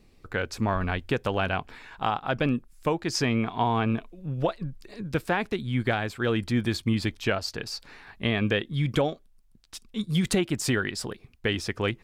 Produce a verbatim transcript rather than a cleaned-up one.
tomorrow night. Get the let out. Uh, I've been focusing on what the fact that you guys really do this music justice and that you don't, you take it seriously, basically.